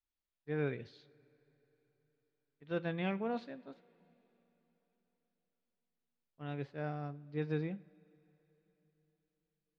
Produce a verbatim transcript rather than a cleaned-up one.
diez de diez. ¿Y tú tenías alguna así entonces? Una que sea diez de diez.